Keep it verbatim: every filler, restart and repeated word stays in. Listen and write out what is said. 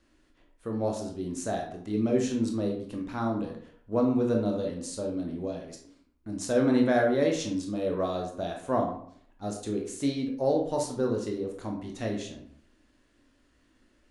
from what has been said, that the emotions may be compounded one with another in so many ways, and so many variations may arise therefrom, as to exceed all possibility of computation.